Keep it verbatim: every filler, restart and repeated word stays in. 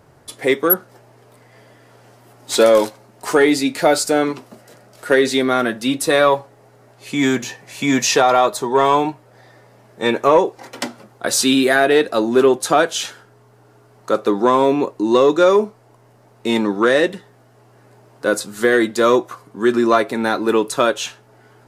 paper. So crazy custom, crazy amount of detail. Huge, huge shout out to Rome. And oh, I see he added a little touch. Got the Rome logo in red. That's very dope. Really liking that little touch